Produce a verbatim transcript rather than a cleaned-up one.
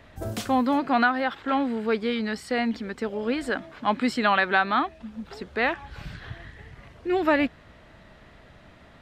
Pendant qu'en arrière-plan vous voyez une scène qui me terrorise, en plus il enlève la main, super. Nous on va aller